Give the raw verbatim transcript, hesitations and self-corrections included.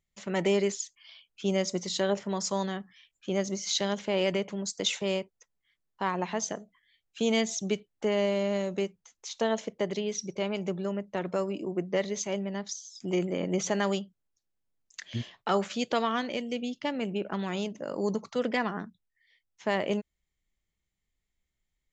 في مدارس، في ناس بتشتغل في مصانع، في ناس بتشتغل في عيادات ومستشفيات. فعلى حسب. في ناس بت بتشتغل في التدريس، بتعمل دبلوم التربوي وبتدرس علم نفس ل- لثانوي. او في طبعا اللي بيكمل بيبقى معيد ودكتور جامعة. فالم...